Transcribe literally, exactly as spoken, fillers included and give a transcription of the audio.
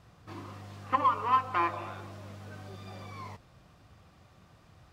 Come on, right back.